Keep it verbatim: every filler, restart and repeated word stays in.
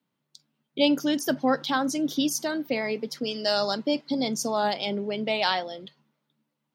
It includes the Port Townsend Keystone Ferry between the Olympic Peninsula and Whidbey Island.